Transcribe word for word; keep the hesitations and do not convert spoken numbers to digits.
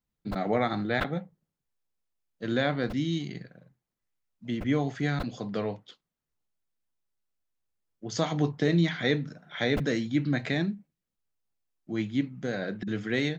عبارة عن لعبة، اللعبة دي بيبيعوا فيها مخدرات، وصاحبه التاني هيبدأ هيبدأ يجيب مكان ويجيب دليفرية